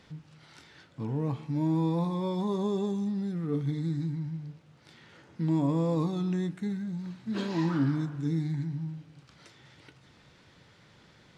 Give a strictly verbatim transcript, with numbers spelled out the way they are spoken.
الرحمن الرحيم مالك يوم الدين